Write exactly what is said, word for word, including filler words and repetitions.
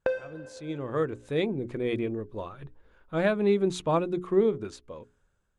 "Haven't seen or heard a thing," the Canadian replied. "I haven't even spotted the crew of this boat."